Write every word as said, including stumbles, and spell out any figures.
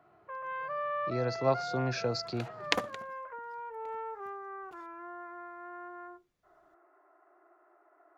Ярослав Сумишевский.